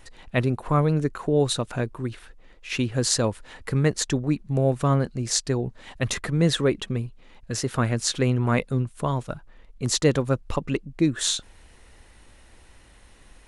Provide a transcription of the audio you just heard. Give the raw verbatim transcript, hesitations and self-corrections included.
and inquiring the cause of her grief, she herself commenced to weep more violently still, and to commiserate me, as if I had slain my own father, instead of a public goose.